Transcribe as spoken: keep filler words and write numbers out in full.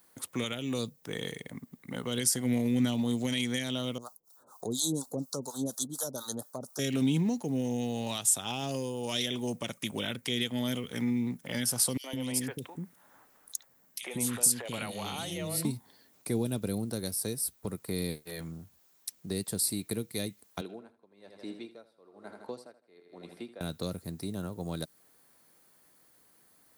explorarlo, te- me parece como una muy buena idea, la verdad. Oye, y en cuanto a comida típica, ¿también es parte de lo mismo, como asado? ¿Hay algo particular que debería comer en, en esa zona que me dices tú? ¿Tiene influencia paraguaya o no? Sí, qué buena pregunta que haces, porque em, de hecho sí, creo que hay algunas comidas típicas o algunas cosas que unifican a toda Argentina, ¿no? Como la